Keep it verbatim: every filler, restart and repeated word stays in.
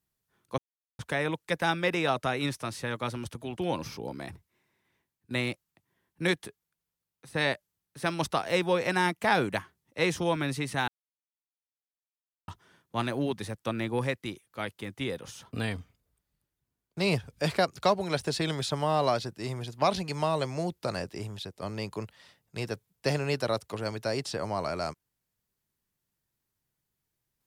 koska ei ollut ketään mediaa tai instanssia, joka on semmoista tuonut Suomeen. Niin nyt se semmoista ei voi enää käydä, ei Suomen sisään, vaan ne uutiset on niinku heti kaikkien tiedossa. Niin. Niin, ehkä kaupunkilaisten silmissä maalaiset ihmiset, varsinkin maalle muuttaneet ihmiset on niin kuin niitä, tehnyt niitä ratkaisuja, mitä itse omalla elämällä